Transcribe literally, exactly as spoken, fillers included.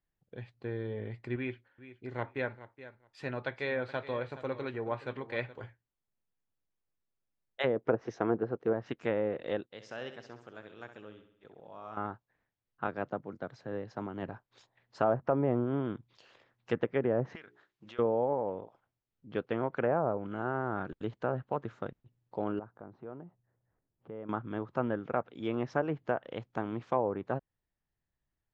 este, escribir y rapear. Se nota que, o sea, todo eso fue lo que lo llevó a ser lo que es, pues. Eh, precisamente eso te iba a decir que él- esa dedicación fue la que, la que lo llevó a, a catapultarse de esa manera. ¿Sabes también mm, qué te quería decir? Yo, yo tengo creada una lista de Spotify con las canciones que más me gustan del rap y en esa lista están mis favoritas